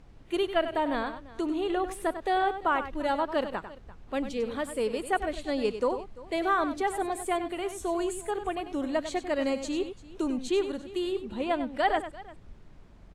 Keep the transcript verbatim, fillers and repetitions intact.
विक्री करताना तुम्ही लोक सतत पाठपुरावा करता, पण जेव्हा सेवेचा प्रश्न येतो तेव्हा आमच्या समस्यांकडे सोयीस्करपणे दुर्लक्ष करण्याची तुमची वृत्ती भयंकर असते.